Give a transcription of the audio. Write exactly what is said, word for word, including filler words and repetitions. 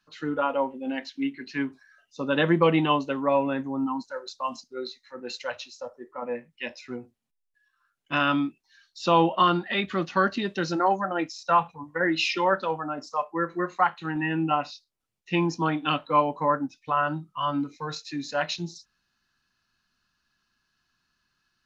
through that over the next week or two, so that everybody knows their role and everyone knows their responsibility for the stretches that they've got to get through. Um, so on April thirtieth, there's an overnight stop, a very short overnight stop. We're, we're factoring in that things might not go according to plan on the first two sections.